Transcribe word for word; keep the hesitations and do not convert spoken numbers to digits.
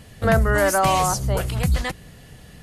remember it all, I think.